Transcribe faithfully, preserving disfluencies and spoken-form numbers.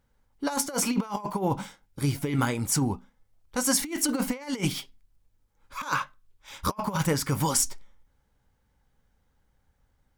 »Lass das, lieber Rocco«, rief Wilma ihm zu. »Das ist viel zu gefährlich.« Ha! Rocco hatte es gewusst.